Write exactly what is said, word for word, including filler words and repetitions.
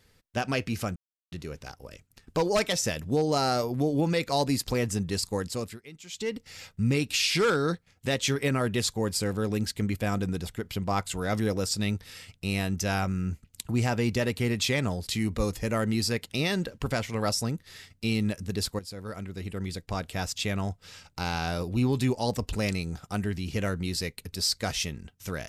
That might be fun to do it that way. But like I said, we'll, uh, we'll we'll make all these plans in Discord. So if you're interested, make sure that you're in our Discord server. Links can be found in the description box wherever you're listening. And um, we have a dedicated channel to both Hit Our Music and professional wrestling in the Discord server under the Hit Our Music podcast channel. Uh, we will do all the planning under the Hit Our Music discussion thread.